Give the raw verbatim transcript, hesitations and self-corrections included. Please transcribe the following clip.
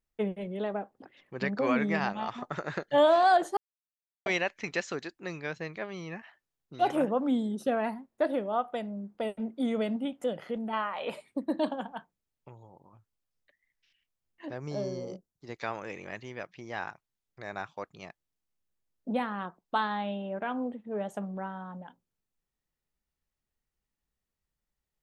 อย่างอย่างนี้เลยแบบมันจะกลัวมันก็มีทุกอย่างเหรนะอ เออใช่ มีนะถึงจะศูนย์จุดหนึ่งเปอร์เซ็นต์ก็มีนะอย่างก็งี้ปะถือว่ามีใช่ไหมก็ถือว่าเป็นเป็นอีเวนท์ที่เกิดขึ้นได้ โอ้โหแล้วมีเออกิจกรรมอื่นอีกไหมที่แบบพี่อยากในอนาคตเนี้ยอยากไปร่องเรือสำราญอ่ะ